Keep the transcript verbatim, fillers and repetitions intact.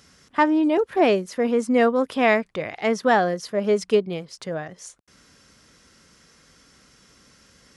Have you no praise for his noble character as well as for his goodness to us?